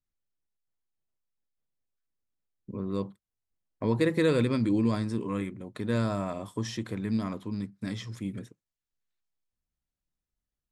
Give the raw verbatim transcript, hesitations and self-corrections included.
بالظبط. هو كده كده غالبا بيقولوا هينزل قريب، لو كده خش كلمنا على طول نتناقشوا فيه مثلا.